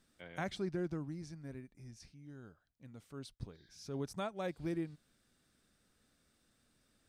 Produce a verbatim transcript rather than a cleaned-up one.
yeah, yeah. Actually, they're the reason that it is here in the first place. So it's not like they didn't